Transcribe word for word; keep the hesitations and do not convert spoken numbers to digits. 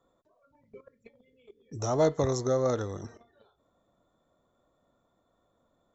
давай поразговариваем